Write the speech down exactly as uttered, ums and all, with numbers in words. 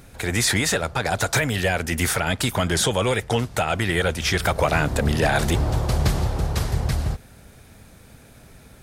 Credit Suisse l'ha pagata tre miliardi di franchi quando il suo valore contabile era di circa quaranta miliardi.